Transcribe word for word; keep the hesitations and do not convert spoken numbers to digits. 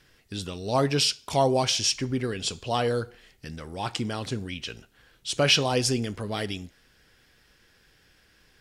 is the largest car wash distributor and supplier in the Rocky Mountain region, specializing in providing